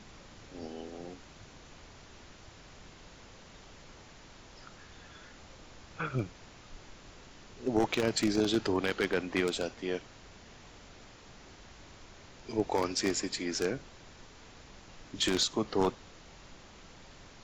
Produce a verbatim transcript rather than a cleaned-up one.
वो क्या चीज़ है जो धोने पे गंदी हो जाती है? वो कौन सी ऐसी चीज़ है जिसको धो